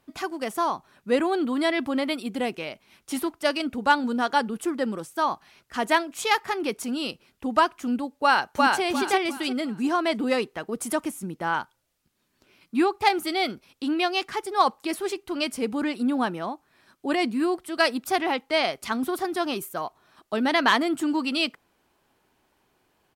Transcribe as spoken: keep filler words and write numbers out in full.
타국에서 외로운 노년을 보내는 이들에게 지속적인 도박 문화가 노출됨으로써 가장 취약한 계층이 도박 중독과 부채에 시달릴 수 있는 위험에 놓여 있다고 지적했습니다. 뉴욕타임스는 익명의 카지노 업계 소식통의 제보를 인용하며 올해 뉴욕주가 입찰을 할 때 장소 선정에 있어 얼마나 많은 중국인이